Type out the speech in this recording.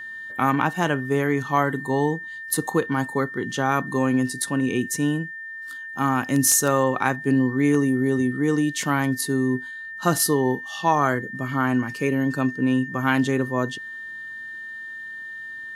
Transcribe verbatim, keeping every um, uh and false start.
Um, I've had a very hard goal to quit my corporate job going into twenty eighteen. Uh, and so I've been really, really, really trying to hustle hard behind my catering company, behind J Duvall.